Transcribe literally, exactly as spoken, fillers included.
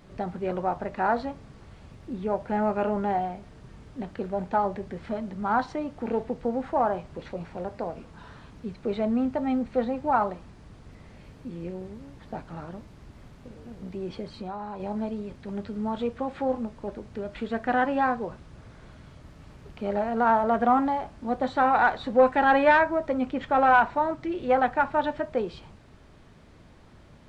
Então podia levar para casa e o cão agarrou na, naquele vantal de, de, de massa e correu para o povo fora. Depois foi um falatório. E depois a mim também me fez igual. E eu, está claro, um dia disse assim, ah, eu Maria, tu não te demores a ir para o forno, que tu é preciso acarrar a água. Que ela, a ladrona, bota só, se vou acarrar a água, tenho que ir buscar lá à fonte e ela cá faz a fateixa.